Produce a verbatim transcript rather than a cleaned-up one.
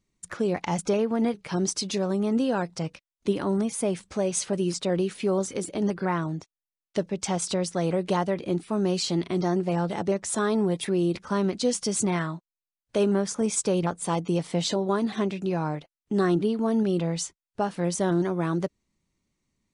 Clear as day when it comes to drilling in the Arctic, the only safe place for these dirty fuels is in the ground. The protesters later gathered information and unveiled a big sign which read "Climate Justice Now." They mostly stayed outside the official one hundred yard, ninety-one meters, buffer zone around the